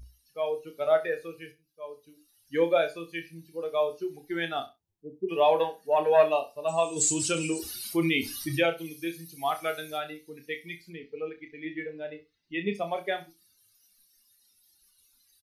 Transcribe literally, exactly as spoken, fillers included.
కావచ్చు, karate associations కావచ్చు, yoga association నుంచి కూడా కావచ్చు, ముఖ్యమైన వ్యక్తులు రావడం, వాళ్ళ వాళ్ళ సలహాలు సూచనలు, కొన్ని విద్యార్థులను ఉద్దేశించి మాట్లాడడం కానీ, కొన్ని టెక్నిక్స్ ని పిల్లలకి తెలియజేయడం కానీ, ఇవన్నీ సమ్మర్ క్యాంప్